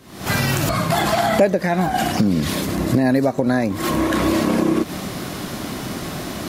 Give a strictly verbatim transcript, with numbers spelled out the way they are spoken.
tới từ khăn nè này ba con này